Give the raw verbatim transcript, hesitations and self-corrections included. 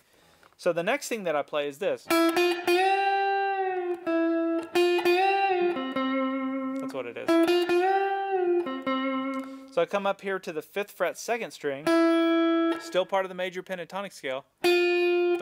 So the next thing that I play is this. That's what it is. So I come up here to the fifth fret second string, still part of the major pentatonic scale.